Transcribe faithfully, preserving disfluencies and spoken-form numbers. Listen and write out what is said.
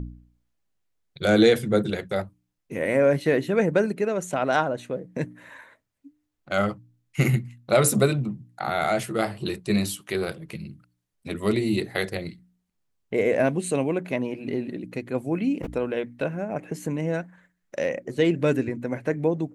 لا، ليه في البدل لعبتها. يعني ش- شبه البدل كده بس على اعلى شويه. اه. لا بس البدل اشبه للتنس وكده، لكن الفولي حاجه تانية. إيه، انا بص انا بقول لك يعني ال- ال- ال- ك- كفولي انت لو لعبتها هتحس ان هي آه، زي البادل، انت محتاج برضه